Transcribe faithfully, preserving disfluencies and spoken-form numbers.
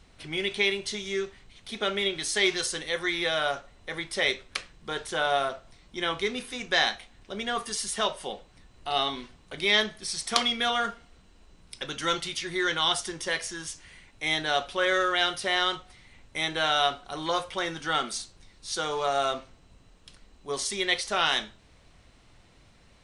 communicating to you. Keep on meaning to say this in every uh, every tape, but uh, you know, give me feedback. Let me know if this is helpful. Um, again, this is Tony Miller. I'm a drum teacher here in Austin, Texas, and a player around town, and uh, I love playing the drums. So uh, we'll see you next time.